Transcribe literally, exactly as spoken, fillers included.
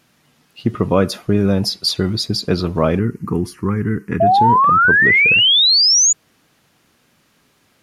He provides freelance services as a writer, ghostwriter, editor, and publisher.